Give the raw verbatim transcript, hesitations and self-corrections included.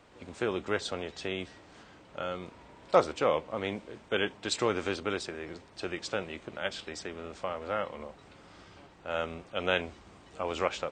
You can feel the grit on your teeth. Um, does the job, I mean, but it destroyed the visibility to the extent that you couldn't actually see whether the fire was out or not. Um, and then I was rushed up